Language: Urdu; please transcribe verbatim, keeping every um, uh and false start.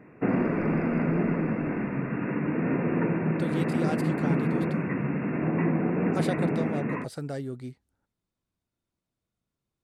تو یہ تھی آج کی کہانی دوستوں، آشا کرتا ہوں آپ کو پسند آئی ہوگی۔